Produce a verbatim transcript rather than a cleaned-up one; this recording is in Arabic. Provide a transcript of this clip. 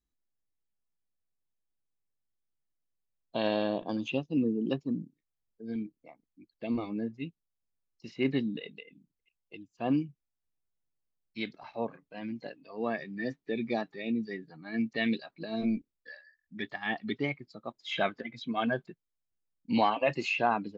آه انا شايف ان لازم لازم يعني المجتمع والناس دي تسيب ال- ال- ال- الفن يبقى حر. فاهم انت؟ اللي هو الناس ترجع تاني زي زمان، تعمل افلام بتع... بتعكس ثقافة الشعب، بتعكس معاناة معاناة الشعب